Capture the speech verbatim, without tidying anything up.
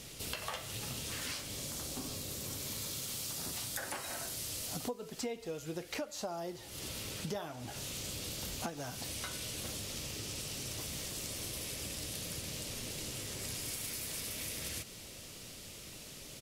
I put the potatoes with the cut side down, like that.